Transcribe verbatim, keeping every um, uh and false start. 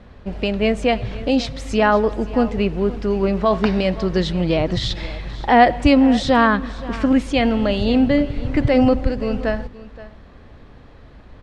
Independência, em especial o contributo, o envolvimento das mulheres. Uh, temos já o Feliciano Maimbe, que tem uma pergunta.